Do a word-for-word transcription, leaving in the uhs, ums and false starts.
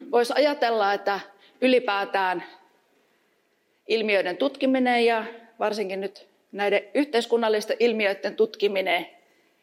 Voisi ajatella, että ylipäätään ilmiöiden tutkiminen ja varsinkin nyt näiden yhteiskunnallisten ilmiöiden tutkiminen